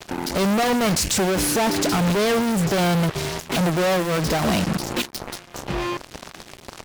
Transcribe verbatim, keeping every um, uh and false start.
a moment to reflect on where we've been and where we're going.